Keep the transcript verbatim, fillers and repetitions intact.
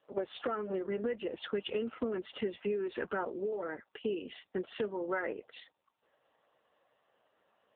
was strongly religious, which influenced his views about war, peace, and civil rights.